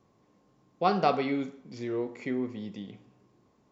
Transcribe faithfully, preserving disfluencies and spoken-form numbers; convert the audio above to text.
one W zero Q V D